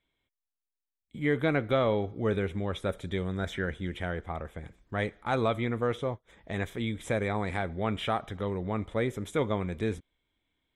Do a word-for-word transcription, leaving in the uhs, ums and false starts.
you're going to go where there's more stuff to do unless you're a huge Harry Potter fan, right? I love Universal, and if you said I only had one shot to go to one place, I'm still going to Disney.